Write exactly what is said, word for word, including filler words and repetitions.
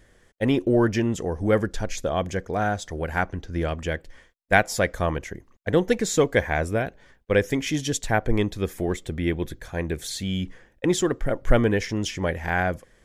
Any origins or whoever touched the object last or what happened to the object, that's psychometry. I don't think Ahsoka has that, but I think she's just tapping into the Force to be able to kind of see any sort of pre- premonitions she might have.